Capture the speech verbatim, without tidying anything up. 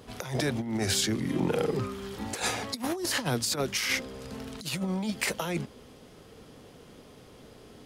I did miss you, you know. You always had such unique ideas.